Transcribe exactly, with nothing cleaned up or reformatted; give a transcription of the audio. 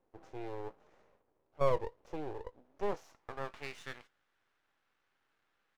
to head to this location.